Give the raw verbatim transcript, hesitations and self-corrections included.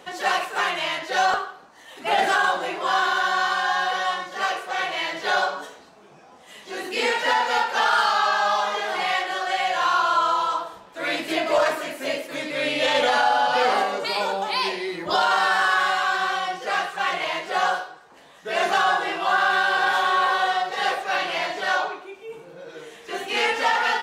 Chuck's Financial, there's only one Chuck's Financial. Just give Chuck a call, he'll handle it all. three two four six six three three eight zero. There's only one Chuck's Financial. There's only one Chuck's Financial. Just give Chuck a